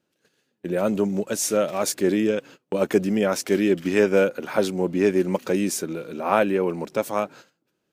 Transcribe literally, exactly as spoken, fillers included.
اللي عندهم مؤسسة عسكرية وأكاديمية عسكرية بهذا الحجم وبهذه المقاييس العالية والمرتفعة